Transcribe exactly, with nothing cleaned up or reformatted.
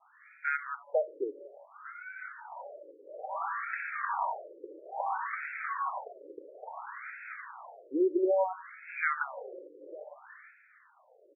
New York,